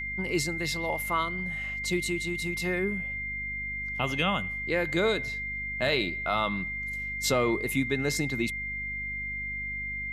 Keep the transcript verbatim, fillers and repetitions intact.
Isn't this a lot of fun? two two two two two. How's it going? Yeah, good. Hey, um, so if you've been listening to these